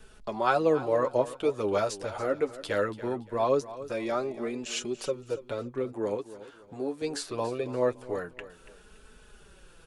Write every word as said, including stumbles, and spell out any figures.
A mile or more off to the west, a herd of caribou browsed the young green shoots of the tundra growth, moving slowly northward.